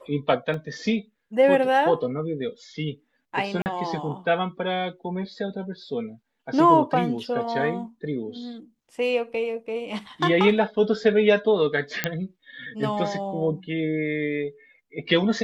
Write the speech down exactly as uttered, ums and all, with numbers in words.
impactante, sí. ¿De fotos, verdad? Fotos, no videos, sí. Ay, Personas que se no. juntaban para comerse a otra persona. Así como No, tribus, ¿cachai? Pancho. Tribus. Mm, Sí, ok, ok. Y ahí en las fotos se veía todo, ¿cachai? Entonces como No. que es que uno se